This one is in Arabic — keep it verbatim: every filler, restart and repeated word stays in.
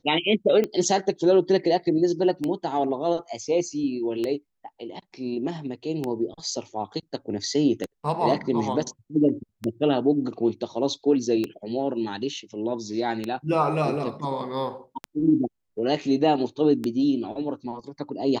يعني انت انا سالتك في الاول، قلت لك الاكل بالنسبه لك متعه ولا غلط اساسي ولا ايه؟ لا، الاكل مهما كان هو بيأثر في عقيدتك ونفسيتك. طبعا الاكل مش بس طبعا. حاجه انت بتدخلها بوجك وانت خلاص كل زي الحمار، معلش في اللفظ يعني، لا. لا لا انت لا بتبقى طبعا اه. والاكل ده مرتبط بدين، عمرك ما هتروح تاكل اي